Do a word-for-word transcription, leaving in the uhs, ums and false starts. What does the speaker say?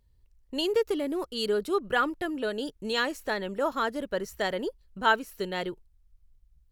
నిందితులను ఈ రోజు బ్రాంప్టన్లోని న్యాయస్థానంలో హాజరుపరుస్తారని భావిస్తున్నారు.